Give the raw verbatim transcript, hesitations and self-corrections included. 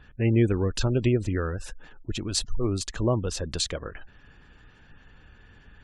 They knew the rotundity of the Earth, which it was supposed Columbus had discovered.